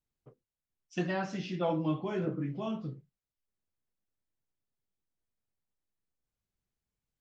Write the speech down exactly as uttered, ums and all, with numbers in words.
Você tem assistido alguma coisa por enquanto?